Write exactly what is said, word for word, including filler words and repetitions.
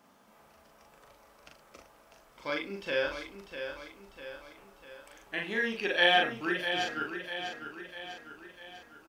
Clayton test. Clayton test. Clayton test. And here you could add a brief description.